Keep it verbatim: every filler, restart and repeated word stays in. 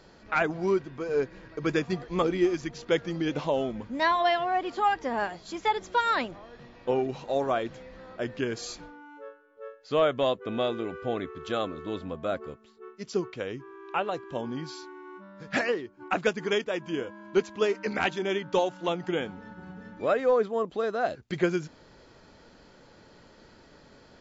I would, but, uh, but I think Maria is expecting me at home. No, I already talked to her. She said it's fine. Oh, all right, I guess. Sorry about the My Little Pony pajamas. Those are my backups. It's okay. I like ponies. Hey, I've got a great idea. Let's play Imaginary Dolph Lundgren. Why do you always want to play that? Because it's...